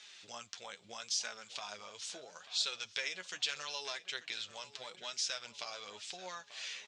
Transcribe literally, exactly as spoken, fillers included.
one point one seven five zero four. So the beta for General Electric is one point one seven five zero four,